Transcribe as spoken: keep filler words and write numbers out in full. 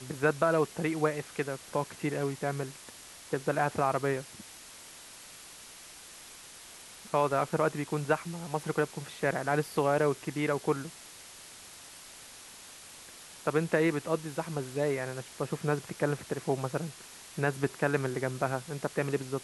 بالذات بقى لو الطريق واقف كده بتقعد كتير قوي تعمل، تفضل قاعد في العربية. اه ده اكتر وقت بيكون زحمة، مصر كلها بتكون في الشارع، العيال الصغيرة والكبيرة وكله. طب انت ايه بتقضي الزحمة ازاي؟ يعني انا بشوف ناس بتتكلم في التليفون مثلا، ناس بتكلم اللي جنبها، انت بتعمل ايه بالظبط؟